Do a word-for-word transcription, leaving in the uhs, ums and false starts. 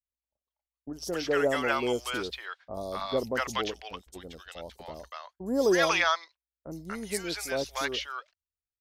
We're just going to go, go down the list, list here. here. Uh, uh, got a bunch, got a bunch of bullet points we're going to talk, talk about. about. Really, really, I'm, I'm using, I'm using this lecture, lecture